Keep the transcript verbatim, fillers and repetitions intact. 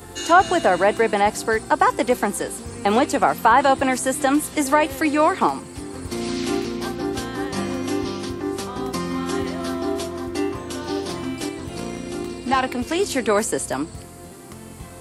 Talk with our Red Ribbon expert about the differences and which of our five opener systems is right for your home. Now to complete your door system,